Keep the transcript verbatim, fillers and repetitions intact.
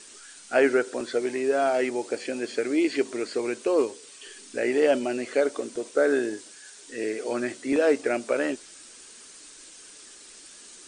Hay responsabilidad, hay vocación de servicio, pero sobre todo la idea es manejar con total eh, honestidad y transparencia.